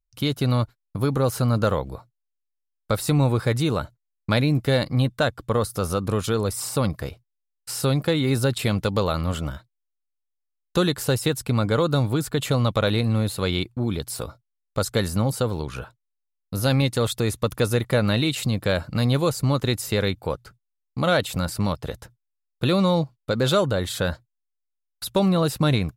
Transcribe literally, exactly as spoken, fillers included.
Кетину, выбрался на дорогу. По всему выходило, Маринка не так просто задружилась с Сонькой. Сонька ей зачем-то была нужна. Толик с соседским огородом выскочил на параллельную своей улицу. Поскользнулся в луже. Заметил, что из-под козырька наличника на него смотрит серый кот. Мрачно смотрит. Плюнул, побежал дальше. Вспомнилась Маринка.